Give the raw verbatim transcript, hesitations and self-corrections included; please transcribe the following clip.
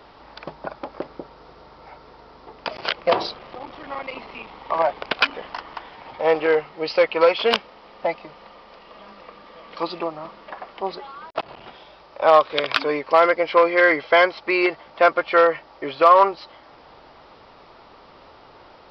Yes. Don't turn on A C. All right. Okay. And your recirculation. Thank you. Close the door now. Close it. Okay, so your climate control here, your fan speed, temperature, your zones.